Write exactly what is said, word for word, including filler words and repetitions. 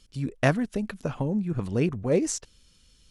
Do you ever think of the home you have laid waste?